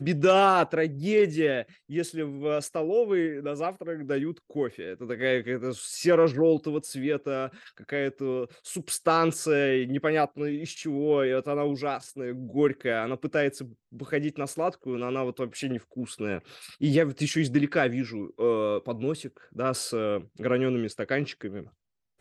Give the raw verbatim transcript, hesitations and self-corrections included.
беда, трагедия, если в столовой на завтрак дают кофе. Это такая какая-то серо-желтого цвета, какая-то субстанция, непонятно из чего, и вот она ужасная, горькая, она пытается выходить на сладкую, но она вот вообще невкусная. И я вот еще издалека вижу э, подносик, да, с э, гранеными стаканчиками.